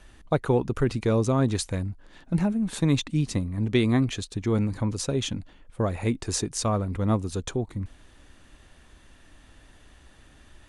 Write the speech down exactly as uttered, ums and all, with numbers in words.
I caught the pretty girl's eye just then, and having finished eating and being anxious to join the conversation, for I hate to sit silent when others are talking,